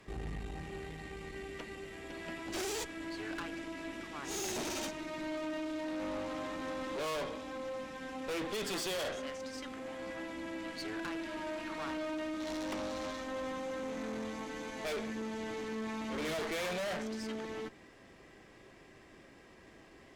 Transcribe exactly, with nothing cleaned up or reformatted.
Pizza's here. Access to Supernet. User I D required. Hey, everything okay in there?